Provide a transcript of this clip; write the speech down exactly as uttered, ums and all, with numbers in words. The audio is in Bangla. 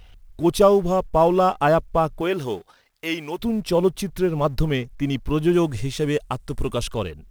কোচাউভা পাওলা আয়াপ্পা কোয়েলহো, এই নতুন চলচ্চিত্রের মাধ্যমে তিনি প্রযোজক হিসেবে আত্মপ্রকাশ করেন।